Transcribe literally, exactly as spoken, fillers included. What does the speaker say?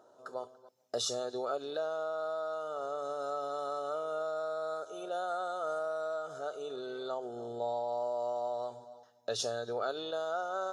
أكبر أشهد أن لا إله إلا الله أشهد أن لا